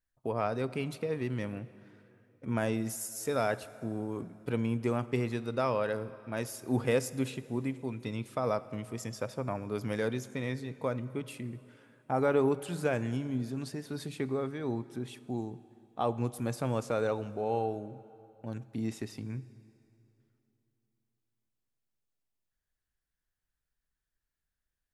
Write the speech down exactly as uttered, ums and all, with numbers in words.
Porrada é o que a gente quer ver mesmo. Mas, sei lá, tipo, pra mim deu uma perdida da hora. Mas o resto do Shippuden, pô, não tem nem o que falar. Pra mim foi sensacional. Uma das melhores experiências com anime que eu tive. Agora, outros animes, eu não sei se você chegou a ver outros, tipo, alguns outros mais famosos, sabe? Dragon Ball, One Piece, assim.